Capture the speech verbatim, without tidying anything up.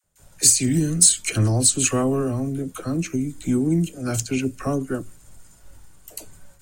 Students can also travel around the country during and after the program.